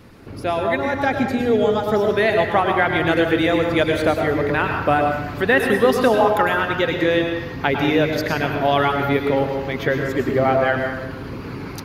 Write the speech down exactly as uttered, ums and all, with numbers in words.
So we're gonna let that continue to warm up for a little bit, and I'll probably grab you another video with the other stuff you're looking at. But for this, we will still walk around and get a good idea of just kind of all around the vehicle, make sure it's good to go out there.